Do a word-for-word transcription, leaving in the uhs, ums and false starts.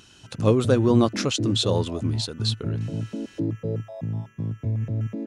"Suppose they will not trust themselves with me," said the spirit.